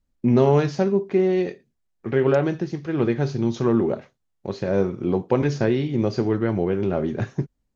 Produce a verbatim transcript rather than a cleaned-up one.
No es algo que regularmente siempre lo dejas en un solo lugar. O sea, lo pones ahí y no se vuelve a mover en la vida.